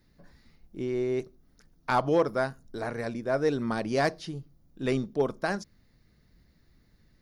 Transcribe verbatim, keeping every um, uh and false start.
eh, aborda la realidad del mariachi, la importancia